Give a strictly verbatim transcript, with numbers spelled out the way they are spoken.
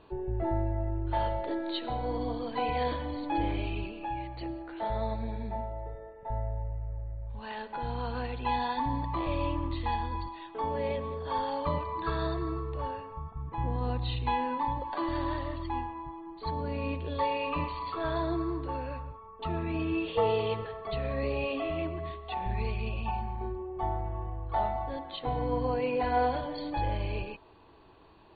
of the joyous day to come, where guardian angels without number watch you as you sweetly slumber. Dream, dream, dream of the joyous day.